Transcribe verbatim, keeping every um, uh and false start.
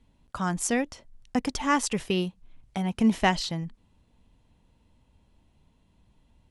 concert, a catastrophe, and a confession.